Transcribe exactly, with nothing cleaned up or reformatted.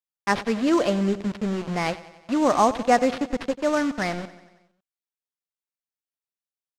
As for you, Amy, continued Meg, you are altogether too particular and prim.